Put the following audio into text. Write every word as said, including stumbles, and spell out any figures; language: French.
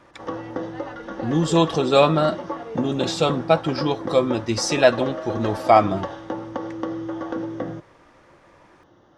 Nous autres hommes, nous ne sommes pas toujours comme des Céladons pour nos femmes.